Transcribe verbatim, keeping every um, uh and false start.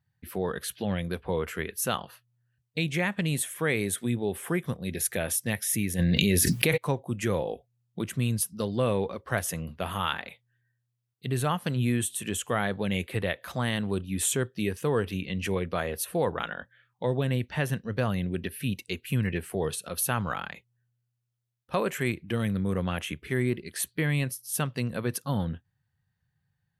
before exploring the poetry itself. A Japanese phrase we will frequently discuss next season is gekkokujo, which means the low oppressing the high. It is often used to describe when a cadet clan would usurp the authority enjoyed by its forerunner, or when a peasant rebellion would defeat a punitive force of samurai. Poetry during the Muromachi period experienced something of its own